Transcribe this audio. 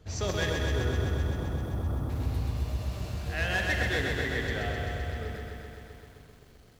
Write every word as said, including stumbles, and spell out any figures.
So many people. And I think I'm doing a pretty good job.